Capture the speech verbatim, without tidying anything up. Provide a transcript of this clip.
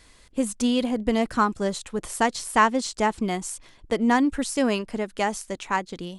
His deed had been accomplished with such savage deftness that none pursuing could have guessed the tragedy.